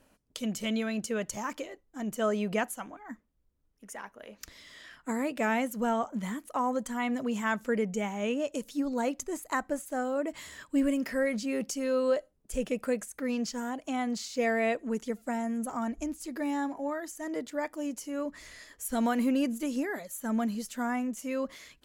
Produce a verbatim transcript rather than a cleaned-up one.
continuing to attack it until you get somewhere. Exactly. All right, guys. Well, that's all the time that we have for today. If you liked this episode, we would encourage you to take a quick screenshot and share it with your friends on Instagram, or send it directly to someone who needs to hear it, someone who's trying to